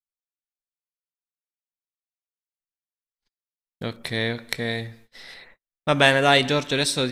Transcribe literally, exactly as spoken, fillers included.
Ok, ok. Va bene, dai, Giorgio, adesso